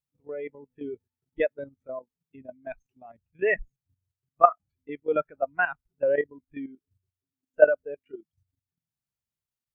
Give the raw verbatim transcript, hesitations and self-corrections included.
were able to get themselves in a mess like this. But if we look at the map, they're able to set up their troops